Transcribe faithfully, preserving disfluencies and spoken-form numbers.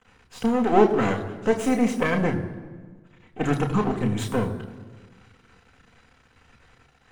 Stand upright, but see thee standing. It was the publican who spoke.